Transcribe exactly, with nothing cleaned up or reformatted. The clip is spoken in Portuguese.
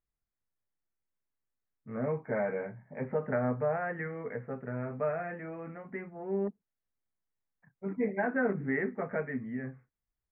Não, cara, é só trabalho, é só trabalho, não tem voo, não tem nada a ver com academia.